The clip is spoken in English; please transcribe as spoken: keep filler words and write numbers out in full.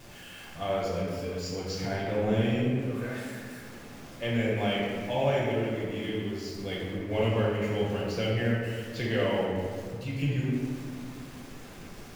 I was like, this looks kind of lame. Okay. And then like, all I literally needed was like one of our mutual friends down here to go, you can do